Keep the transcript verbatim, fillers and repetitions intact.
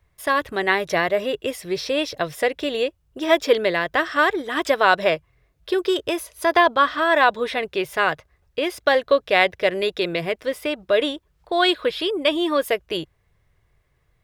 साथ मनाए जा रहे इस विशेष अवसर के लिए यह झिलमिलाता हार लाजवाब है, क्योंकि इस सदाबहार आभूषण के साथ इस पल को कैद करने के महत्व से बड़ी कोई खुशी नहीं हो सकती।